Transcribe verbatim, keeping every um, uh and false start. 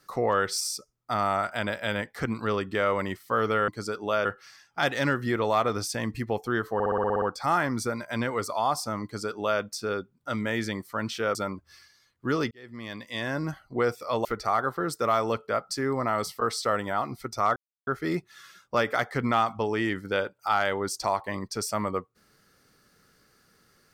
course, uh, and, it, and it couldn't really go any further because it led... I'd interviewed a lot of the same people three or four, four, four times, and, and it was awesome because it led to amazing friendships and really gave me an in with a lot of photographers that I looked up to when I was first starting out in photography. Like, I could not believe that I was talking to some of the